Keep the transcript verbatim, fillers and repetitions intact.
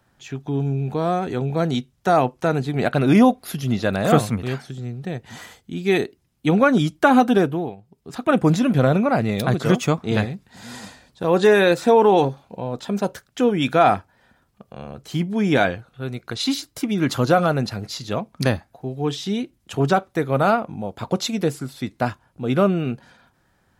죽음과 연관이 있다 없다는 지금 약간 의혹 수준이잖아요. 그렇습니다. 의혹 수준인데 이게 연관이 있다 하더라도 사건의 본질은 변하는 건 아니에요. 아, 그렇죠. 예. 네. 자, 어제 세월호 참사 특조위가 어, 디브이알 그러니까 씨씨티비를 저장하는 장치죠. 네. 그것이 조작되거나 뭐 바꿔치기 됐을 수 있다. 뭐 이런